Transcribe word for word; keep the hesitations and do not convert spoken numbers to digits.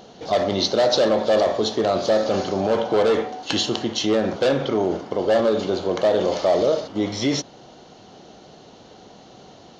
Administrația locală a fost finanțată într-un mod corect și suficient pentru programele de dezvoltare locală. Există